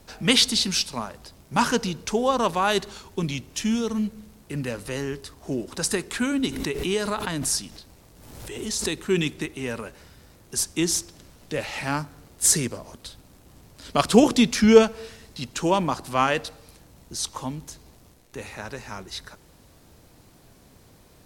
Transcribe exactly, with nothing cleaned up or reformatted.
mächtig im Streit. Mache die Tore weit und die Türen in der Welt hoch, dass der König der Ehre einzieht. Wer ist der König der Ehre? Es ist der Herr Zebaoth. Macht hoch die Tür, die Tor macht weit, es kommt der Herr der Herrlichkeit.